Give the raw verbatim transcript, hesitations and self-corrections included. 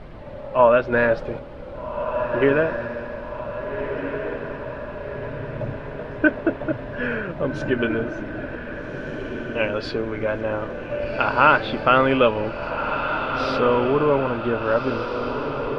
Oh, that's nasty. You hear that? I'm skipping this. Alright, let's see what we got now. Aha, she finally leveled. So what do I want to give her? I've been